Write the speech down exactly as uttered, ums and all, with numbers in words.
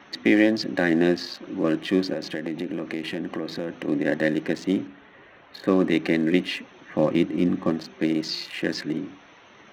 Experienced diners will choose a strategic location closer to their delicacy so they can reach for it inconspicuously.